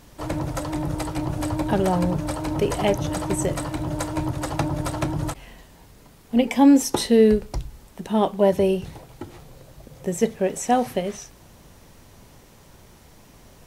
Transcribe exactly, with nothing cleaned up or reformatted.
along the edge of the zip. When it comes to the part where the, the zipper itself is,